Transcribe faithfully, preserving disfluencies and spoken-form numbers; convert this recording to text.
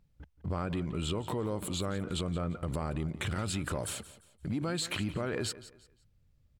Wadim Sokolow sein, sondern Wadim Krasikow. Wie bei Skripal es